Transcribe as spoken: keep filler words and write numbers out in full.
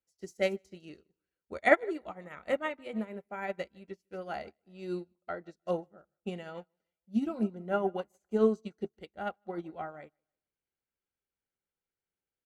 to say to you, wherever you are now, it might be a nine to five that you just feel like you are just over, you know, you don't even know what skills you could pick up where you are right